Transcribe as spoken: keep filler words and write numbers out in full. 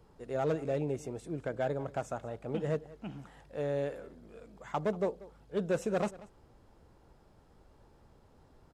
ilaalada ilaalinaysay mas'uulka gaariga markaas saarnay kamid ahayd ee xabadda cidda sida